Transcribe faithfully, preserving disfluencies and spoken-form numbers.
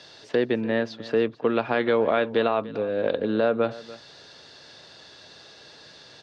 سايب الناس وسايب كل حاجة وقاعد بيلعب آه، اللعبة.